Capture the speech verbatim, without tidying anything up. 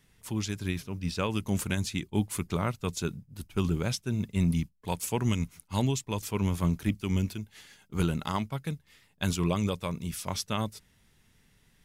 voorzitter heeft op diezelfde conferentie ook verklaard dat ze het Wilde Westen in die platformen, handelsplatformen van cryptomunten willen aanpakken. En zolang dat dan niet vaststaat,